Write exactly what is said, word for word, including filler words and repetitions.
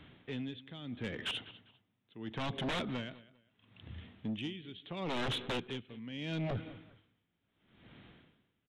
in this context. So we talked about that. And Jesus taught us that if a man